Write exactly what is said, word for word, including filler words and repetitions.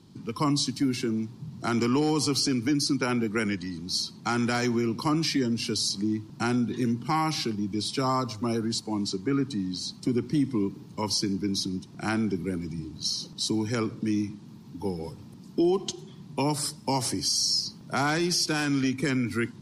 the Constitution and the laws of Saint Vincent and the Grenadines, and I will conscientiously and impartially discharge my responsibilities to the people of Saint Vincent and the Grenadines. So help me God. Oath of office. I, Stanley Kendrick,